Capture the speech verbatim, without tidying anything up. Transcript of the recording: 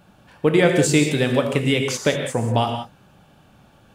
What do you have to say to them? What can they expect from Bart?